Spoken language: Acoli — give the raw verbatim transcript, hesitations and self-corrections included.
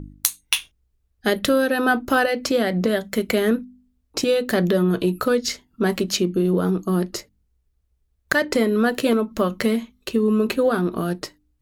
Ature ma pote tye adek keken tye ka dongo i koc ma kicibo i wang ot. Katen ma kine opoke ki umo ki wang ot.